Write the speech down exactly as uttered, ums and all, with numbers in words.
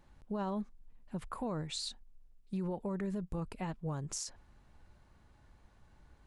Well, of course, you will order the book at once.